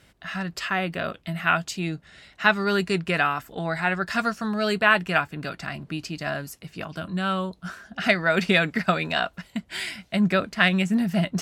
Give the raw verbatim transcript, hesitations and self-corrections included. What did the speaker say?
how to tie a goat and how to have a really good get off, or how to recover from a really bad get off in goat tying. B T Dubs, if y'all don't know, I rodeoed growing up and goat tying is an event.